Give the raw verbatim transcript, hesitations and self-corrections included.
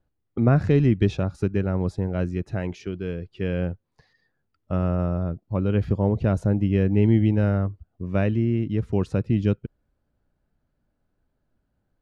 من خیلی به شخص دلم واسه این قضیه تنگ شده که حالا رفیقامو که اصلا دیگه نمیبینم، ولی یه فرصتی ایجاد